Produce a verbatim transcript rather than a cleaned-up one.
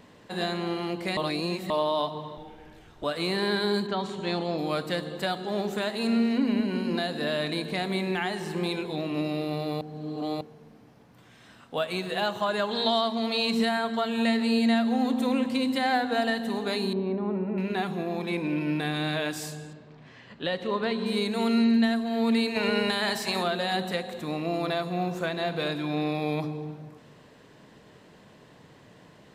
وإن تصبروا وتتقوا فإن ذلك من عزم الأمور وإذ أخذ الله ميثاق الذين أوتوا الكتاب لتبيننه للناس لتبيننه للناس ولا تكتمونه فنبذوه